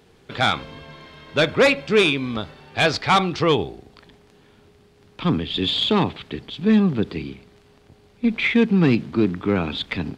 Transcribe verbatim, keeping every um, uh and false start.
Come. The great dream has come true. Pumice is soft, it's velvety. It should make good grass country.